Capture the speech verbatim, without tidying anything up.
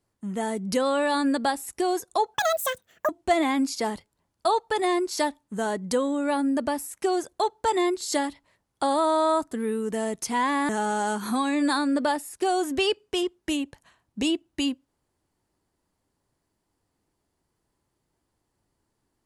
The door on the bus goes open and shut, open and shut, open and shut. The door on the bus goes open and shut, all through the town. The horn on the bus goes beep, beep, beep, beep, beep.